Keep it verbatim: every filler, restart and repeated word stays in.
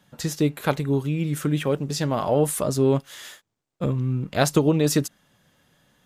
Statistik-Kategorie, die fülle ich heute ein bisschen mal auf. Also ähm, erste Runde ist jetzt